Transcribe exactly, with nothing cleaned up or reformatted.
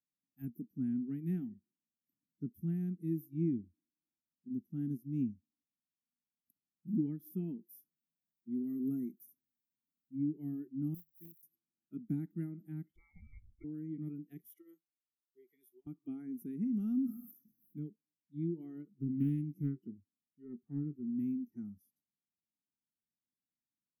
at the plan right now. The plan is you, and the plan is me. You are salt. You are light. You are not just a background actor in a story. You're not an extra where you can just walk by and say, hey, Mom. Nope. You are the main character. You're a part of the main cast.